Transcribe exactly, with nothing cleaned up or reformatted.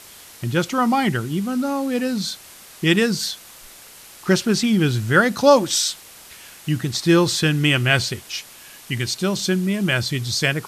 And just a reminder, even though it is, it is, Christmas Eve is very close, you can still send me a message. You can still send me a message to Santa